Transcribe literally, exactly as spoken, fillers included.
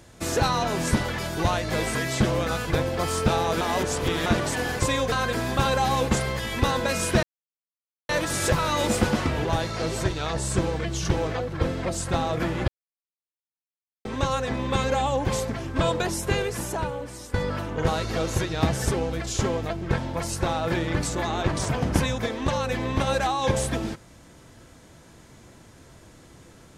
Laikais viņš šonakt nepastāvi auskīgs, Silvāni maraugs, man bez tevis šals. Laika ziņā soliņš šonakt nepastāvi, mani maraugs, man bez tevis šals. Laika ziņā soliņš šonakt nepastāvīgs laiks, Silvi mani maraugs.